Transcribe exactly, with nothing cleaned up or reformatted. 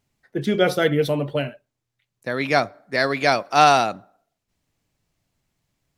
the two best ideas on the planet. There we go. There we go. Um,